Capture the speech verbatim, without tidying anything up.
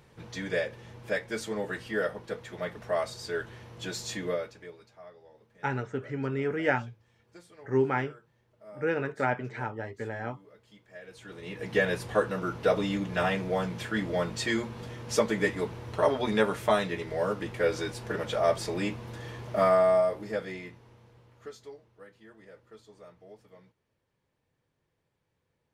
do that. In fact, this one over here I hooked up to a microprocessor just to uh, to be able to toggle all the pins. อ่านหนังสือพิมพ์วันนี้หรือยังรู้ไหมเรื่องนั้นกลายเป็นข่าวใหญ่ไปแล้ว It's really neat. Again, it's part number W nine one three one two, something that you'll probably never find anymore because it's pretty much obsolete. Uh, we have a crystal right here. We have crystals on both of them.